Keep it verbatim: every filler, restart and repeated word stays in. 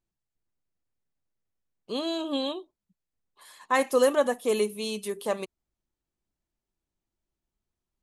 Uhum. Ai, tu lembra daquele vídeo que a